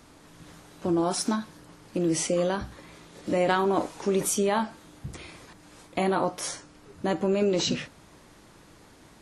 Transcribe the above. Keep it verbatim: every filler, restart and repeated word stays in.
ponosna in vesela, da je ravno policija ena od najpomembnejših